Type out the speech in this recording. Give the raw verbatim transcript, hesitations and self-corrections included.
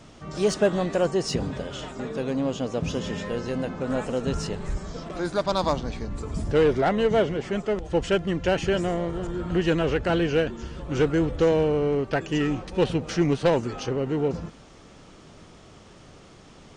Jest pewną tradycją też, tego nie można zaprzeczyć, to jest jednak pewna tradycja. To jest dla Pana ważne święto? To jest dla mnie ważne święto. W poprzednim czasie no, ludzie narzekali, że, że był to taki sposób przymusowy, trzeba było